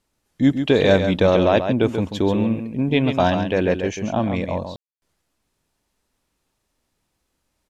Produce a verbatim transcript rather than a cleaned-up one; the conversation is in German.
Übte er wieder leitende Funktionen in den Reihen der lettischen Armee aus.